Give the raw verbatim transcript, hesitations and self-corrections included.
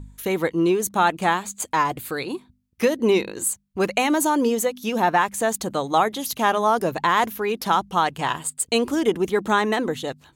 Favorite news podcasts ad-free? Good news! With Amazon Music, you have access to the largest catalog of ad-free top podcasts included with your Prime membership.